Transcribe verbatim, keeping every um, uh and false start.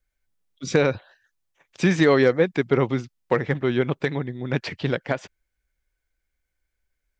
O sea, sí, sí, obviamente, pero pues, por ejemplo, yo no tengo ningún hacha aquí en la casa.